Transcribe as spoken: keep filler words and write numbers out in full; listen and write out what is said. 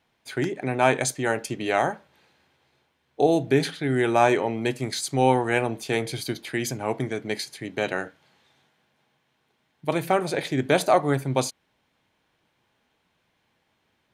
three and N I, S P R, and T B R all basically rely on making small random changes to trees and hoping that it makes the tree better. What I found was actually the best algorithm was